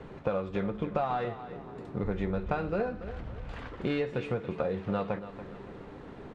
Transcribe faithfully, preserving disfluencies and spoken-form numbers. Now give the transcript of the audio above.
Teraz idziemy tutaj, wychodzimy tędy i jesteśmy tutaj na tak